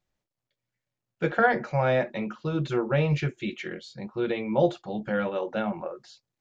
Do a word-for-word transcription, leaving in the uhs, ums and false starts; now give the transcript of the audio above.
The current client includes a range of features, including multiple parallel downloads.